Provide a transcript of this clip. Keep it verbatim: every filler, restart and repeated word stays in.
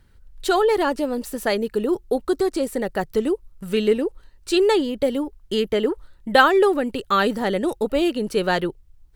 చోళ రాజవంశ సైనికులు ఉక్కుతో చేసిన కత్తులు, విల్లులు, చిన్న ఈటెలు, ఈటెలు, డాళ్లు వంటి ఆయుధాలను ఉపయోగించేవారు.